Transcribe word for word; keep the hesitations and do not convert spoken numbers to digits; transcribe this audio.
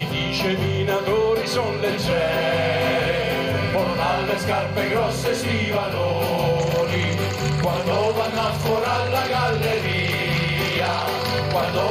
I seminatori son leggeri, portano le scarpe grosse e stivaloni, quando vanno a fuori alla galleria, quando